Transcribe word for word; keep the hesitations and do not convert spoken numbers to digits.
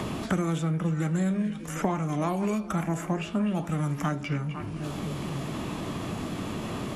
Per a desenrotllament fora de l'aula que reforcen l'aprenentatge.